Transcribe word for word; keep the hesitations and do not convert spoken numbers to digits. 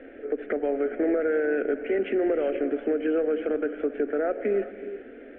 podstawowych. Numer pięć i numer osiem to jest Młodzieżowy Ośrodek Socjoterapii.